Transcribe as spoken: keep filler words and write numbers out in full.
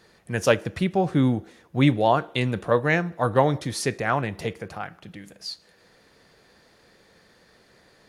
And it's like the people who we want in the program are going to sit down and take the time to do this.